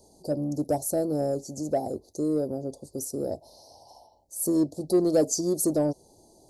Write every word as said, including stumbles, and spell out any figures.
comme des personnes euh, qui disent bah écoutez, euh, moi je trouve que c'est, euh, c'est plutôt négatif, c'est dangereux.